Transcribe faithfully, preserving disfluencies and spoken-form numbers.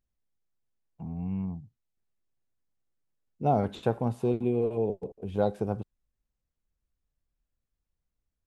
Hum. Não, eu te aconselho, já que você está